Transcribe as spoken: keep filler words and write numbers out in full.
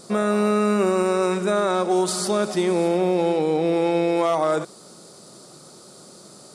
من ذا غصة وعذاب